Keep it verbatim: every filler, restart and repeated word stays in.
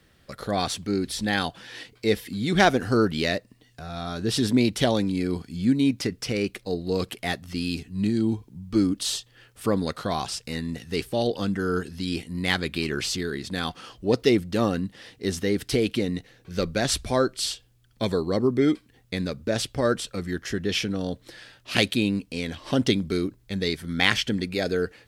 lacrosse boots. Now, if you haven't heard yet, uh, this is me telling you, you need to take a look at the new boots from Lacrosse, and they fall under the Navigator series. Now, what they've done is they've taken the best parts of a rubber boot and the best parts of your traditional hiking and hunting boot, and they've mashed them together